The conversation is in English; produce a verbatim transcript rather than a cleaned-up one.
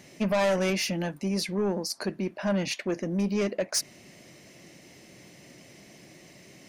Any violation of these rules could be punished with immediate expulsion.